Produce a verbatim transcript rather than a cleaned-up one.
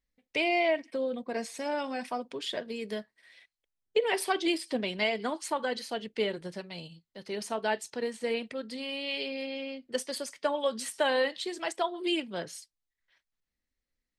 aperto no coração, aí eu falo: "Puxa vida". E não é só disso também, né, não saudade só de perda também. Eu tenho saudades, por exemplo, de das pessoas que estão lo distantes, mas estão vivas.